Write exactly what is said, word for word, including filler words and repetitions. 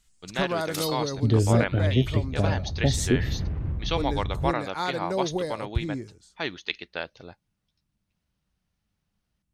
on närvidega kaasnev paremat ja vähem stressisöömist, mis omakorda parandab keha vastupanuvõimet haigustekkitajatele.